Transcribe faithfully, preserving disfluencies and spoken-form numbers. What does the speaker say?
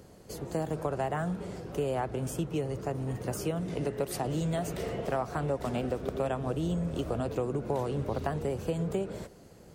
Ustedes recordarán que a principios de esta administración el doctor Salinas, trabajando con el doctor Amorín y con otro grupo importante de gente,